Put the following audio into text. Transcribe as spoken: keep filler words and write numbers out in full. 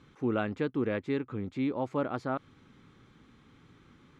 फुलांच्या तुऱ्या चेर खंयचीय ऑफर आसा ?